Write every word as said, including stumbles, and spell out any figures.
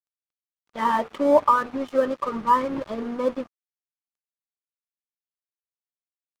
The two are usually combined in medieval